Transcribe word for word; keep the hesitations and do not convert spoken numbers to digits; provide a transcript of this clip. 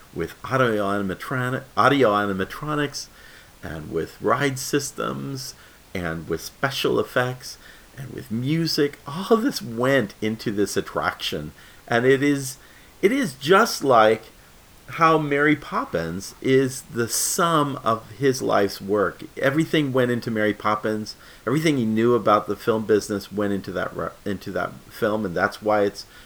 with audio animatronic, audio animatronics, and with ride systems, and with special effects, and with music. All of this went into this attraction, and it is it is just like how Mary Poppins is the sum of his life's work. Everything went into Mary Poppins. Everything he knew about the film business went into that into that film, and that's why it's